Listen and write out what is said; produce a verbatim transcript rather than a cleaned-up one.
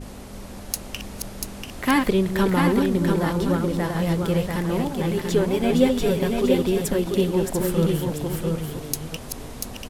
Catherine Kamau nĩ mũthaki wa mĩthako ya ngerekano na nĩ kĩonereria kĩega kũrĩ airĩtu aingĩ gũkũ bũrũri.